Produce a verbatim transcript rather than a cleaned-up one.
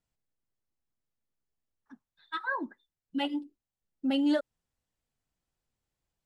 Không, mình mình lựa